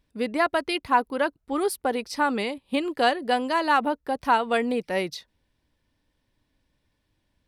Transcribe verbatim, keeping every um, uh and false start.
विद्यापति ठाकुरक पुरुष परीक्षामे हिनकर गङ्गालाभक कथा वर्णित अछि।